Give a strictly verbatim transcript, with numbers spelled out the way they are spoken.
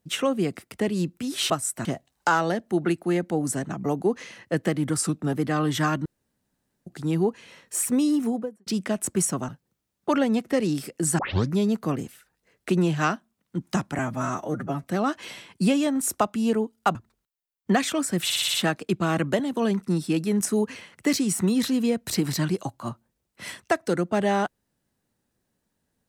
Člověk, který píše pastaře, ale publikuje pouze na blogu, tedy dosud nevydal žádnou knihu, smí vůbec říkat spisovatel. Podle některých záhodně nikoliv. Kniha, ta pravá od Matela, je jen z papíru a našlo se však i pár benevolentních jedinců, kteří smířlivě přivřeli oko. Tak to dopadá